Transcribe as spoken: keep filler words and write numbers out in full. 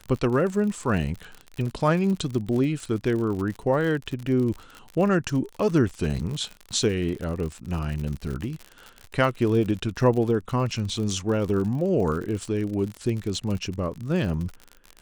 But the Reverend Frank, inclining to the belief that they were required to do one or two other things, say out of nine and thirty, calculated to trouble their consciences rather more if they would think as much about them,